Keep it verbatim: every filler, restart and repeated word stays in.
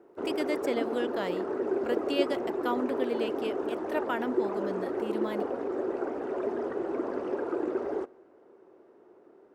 വ്യക്തിഗത ചെലവുകൾക്കായി പ്രത്യേക അക്കൗണ്ടുകളിലേക്ക് എത്ര പണം പോകുമെന്ന് തീരുമാനിക്കുക.